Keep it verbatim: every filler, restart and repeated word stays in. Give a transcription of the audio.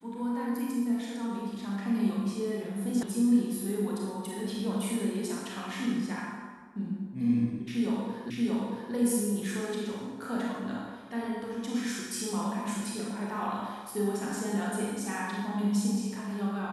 不多，但是最近在社交媒体上看见有一些人分享经历，所以我就觉得挺有趣的，也想尝试一下。嗯，嗯，是有是有类似于你说的这种课程的，但是都是就是暑期嘛，我看暑期也快到了，所以我想先了解一下这方面的信息，看看要不要